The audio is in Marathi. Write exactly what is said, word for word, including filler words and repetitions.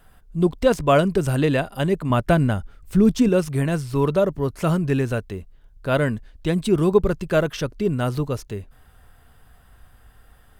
नुकत्याच बाळंत झालेल्या अनेक मातांना फ्लूची लस घेण्यास जोरदार प्रोत्साहन दिले जाते, कारण त्यांची रोगप्रतिकारक शक्ती नाजूक असते.